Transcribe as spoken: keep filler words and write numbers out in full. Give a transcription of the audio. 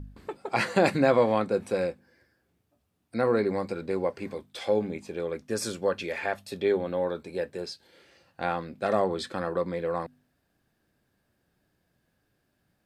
I never wanted to, I never really wanted to do what people told me to do. Like, this is what you have to do in order to get this. Um, that always kind of rubbed me the wrong